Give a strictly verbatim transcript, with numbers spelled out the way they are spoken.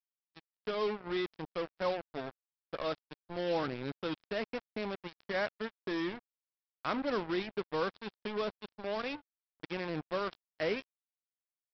so rich and so helpful to us this morning. And so Second Timothy chapter two, I'm going to read the verses to us this morning, beginning in verse eight.